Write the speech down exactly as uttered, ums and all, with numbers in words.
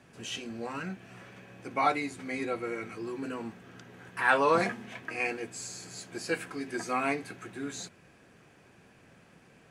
Machine one. The body is made of an aluminum alloy, and it's specifically designed to produce